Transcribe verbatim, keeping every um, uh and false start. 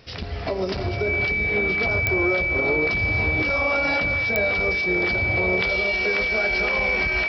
I will never let you die forever. No one ever tells you that we'll never feel right home.